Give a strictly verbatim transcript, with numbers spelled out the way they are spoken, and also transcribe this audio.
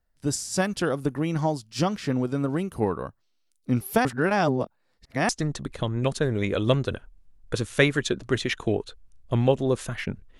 the center of the Green Hall's junction within the ring corridor. In fact, asked him to become not only a Londoner, but a favourite at the British court, a model of fashion.